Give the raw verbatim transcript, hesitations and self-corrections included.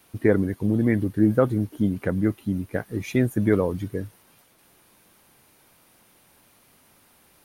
Un termine comunemente utilizzato in chimica, biochimica e scienze biologiche.